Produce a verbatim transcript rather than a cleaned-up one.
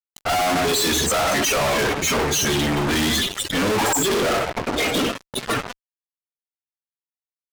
and this is the battery charger, which obviously you will need in order to do that.